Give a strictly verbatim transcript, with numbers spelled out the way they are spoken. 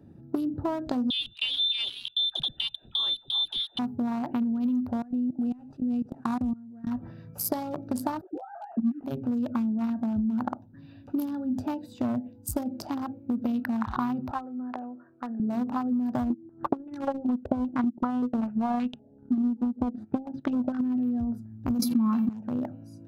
Important software and when importing, we activate the auto unwrap so the software automatically unwrap our model. Now in texture, set tab, we make our high poly model and low poly model. Finally, we play and play our work using substance based on materials and smart materials.